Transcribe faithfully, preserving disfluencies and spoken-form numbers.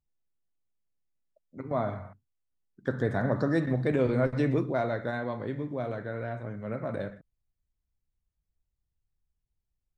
Đúng rồi, cực kỳ thẳng và có cái một cái đường thôi, chỉ bước qua là Canada, qua Mỹ bước qua là Canada thôi, mà rất là đẹp.